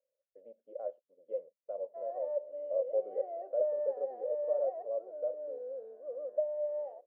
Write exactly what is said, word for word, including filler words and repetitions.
vždycky až v deň samotného podujatia. Tyson Pedro bude otvárať hlavnú kartu.